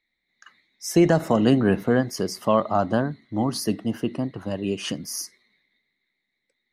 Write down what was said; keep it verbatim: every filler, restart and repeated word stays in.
See the following references for other, more significant variations.